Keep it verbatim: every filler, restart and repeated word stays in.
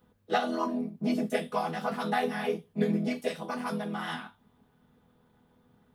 แล้วรุ่นยี่สิบเจ็ดก่อนเนี่ยเขาทำได้ไงหนึ่งถึงยี่สิบเจ็ดเขาก็ทำกันมา